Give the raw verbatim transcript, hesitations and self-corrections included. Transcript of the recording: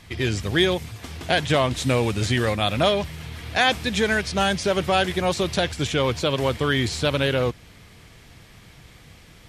is the real. At Jon Snow with a zero, not an O. At Degenerates nine seven five. You can also text the show at seven one three, seven eight zero